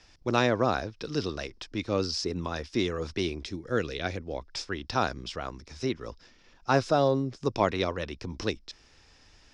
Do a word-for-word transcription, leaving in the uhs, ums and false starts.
When I arrived, a little late, because in my fear of being too early I had walked three times round the cathedral, I found the party already complete.